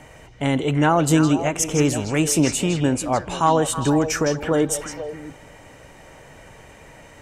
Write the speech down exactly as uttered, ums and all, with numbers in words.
and acknowledging the X K's racing achievements are polished door tread plates